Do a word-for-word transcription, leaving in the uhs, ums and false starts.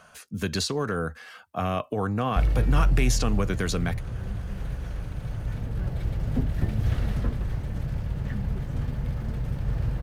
the disorder uh, or not, but not based on whether there's a mechanism.